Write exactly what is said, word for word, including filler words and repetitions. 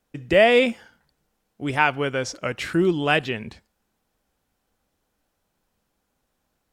Today, we have with us a true legend.